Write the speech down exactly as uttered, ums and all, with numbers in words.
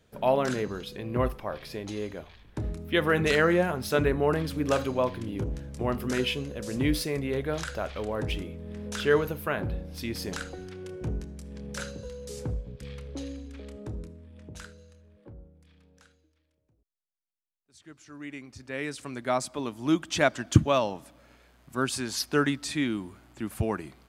all our neighbors in North Park, San Diego. If you're ever in the area on Sunday mornings, we'd love to welcome you. More information at renew san diego dot org. Share with a friend. See you soon. The scripture reading today is from the Gospel of Luke, chapter twelve, verses thirty-two through forty.